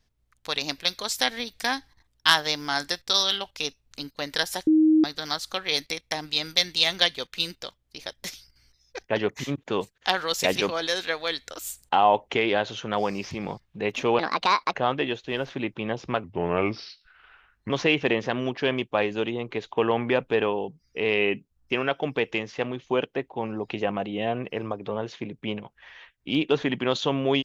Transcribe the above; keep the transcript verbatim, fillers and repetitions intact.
Por ejemplo, en Costa Rica, además de todo lo que encuentras aquí en McDonald's corriente, también vendían gallo pinto, fíjate. Gallo pinto. Arroz y gallo... frijoles revueltos. Ah, ok, eso suena buenísimo. De hecho, bueno, acá, acá donde yo estoy en las Filipinas, McDonald's no se diferencia mucho de mi país de origen, que es Colombia, pero eh, tiene una competencia muy fuerte con lo que llamarían el McDonald's filipino. Y los filipinos son muy